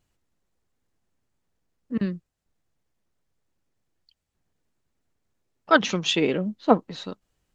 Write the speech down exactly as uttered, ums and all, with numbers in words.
Hum. Quantos filmes saíram? Sabe isso?